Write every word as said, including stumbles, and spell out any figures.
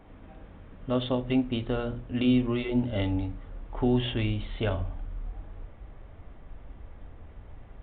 Loh Shau Ping Peter, Li Ruyun and Khoo Swee Xiao.